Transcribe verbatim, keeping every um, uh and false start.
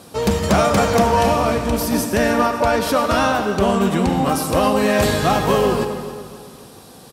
Cada cowboy do sistema apaixonado, dono de uma só mulher, lavou